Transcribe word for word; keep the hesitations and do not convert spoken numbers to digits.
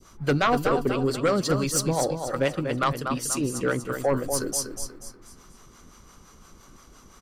The mouth opening was relatively small, preventing the mouth to be seen during performances.